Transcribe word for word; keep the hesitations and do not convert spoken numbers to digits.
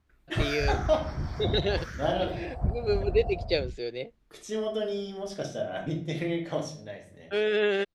っていうなる部分も出てきちゃうんすよね。口元にもしかしたら似てるかもしんないすね。うんうんうん。